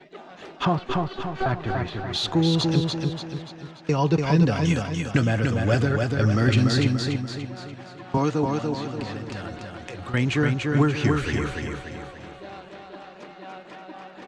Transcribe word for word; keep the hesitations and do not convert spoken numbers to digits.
Pop, pop, pop, factories, schools, they all depend on you, no matter the weather, emergency, or the or the get it done. At Grainger, we're here for you.